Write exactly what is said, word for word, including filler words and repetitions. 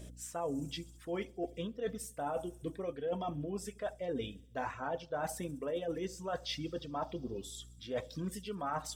Saúde foi o entrevistado do programa Música é Lei, da Rádio da Assembleia Legislativa de Mato Grosso, dia quinze de março